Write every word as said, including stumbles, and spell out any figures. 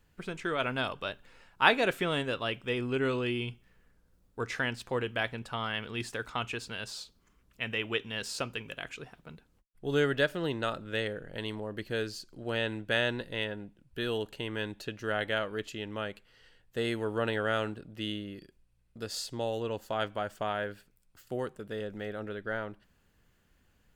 percent true. I don't know, but I got a feeling that like they literally were transported back in time, at least their consciousness, and they witnessed something that actually happened. Well, they were definitely not there anymore, because when Ben and Bill came in to drag out Richie and Mike, they were running around the the small little five by five fort that they had made under the ground.